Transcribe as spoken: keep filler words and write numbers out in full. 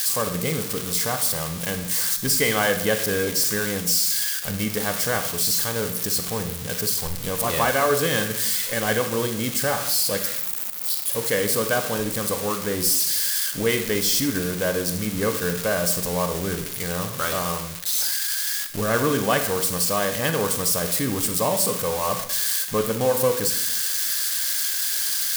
just part of the game of putting those traps down. And this game, I have yet to experience a need to have traps, which is kind of disappointing at this point. You know, if I'm yeah. five hours in and I don't really need traps, like, okay, so at that point it becomes a horde-based, wave-based shooter that is mediocre at best with a lot of loot, you know? Right. Um, where I really liked Orcs Must Die and Orcs Must Die two, which was also co-op, but the more focused...